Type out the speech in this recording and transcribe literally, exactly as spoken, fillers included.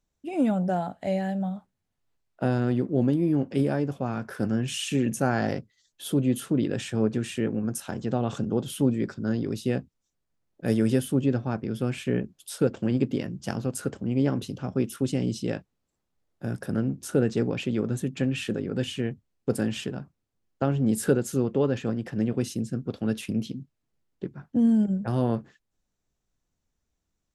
运用到 A I 吗？呃，有我们运用 A I 的话，可能是在数据处理的时候，就是我们采集到了很多的数据，可能有一些，呃，有一些数据的话，比如说是测同一个点，假如说测同一个样品，它会出现一些，呃，可能测的结果是有的是真实的，有的是不真实的。当时你测的次数多的时候，你可能就会形成不同的群体，对吧？嗯然后